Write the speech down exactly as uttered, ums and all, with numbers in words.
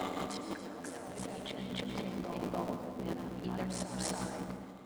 to either side.